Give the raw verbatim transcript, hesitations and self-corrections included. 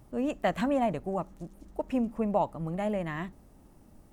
เฮ้ยแต่ถ้ามีอะไรเดี๋ยวกูแบบกูพิมพ์คุยบอกกับมึงได้เลยนะ